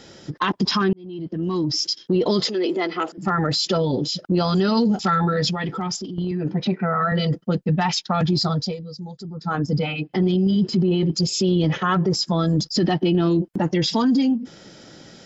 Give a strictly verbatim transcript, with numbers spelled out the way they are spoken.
at the time they needed them most. We ultimately then have farmers stalled. We all know farmers right across the E U, in particular Ireland, put the best produce on tables multiple times a day, and they need to be able to see and have this fund so that they know that there's funding.